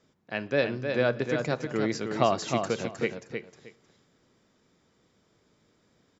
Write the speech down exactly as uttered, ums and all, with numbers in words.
And then, and then there are different there are categories, different categories of cars she could have picked. picked.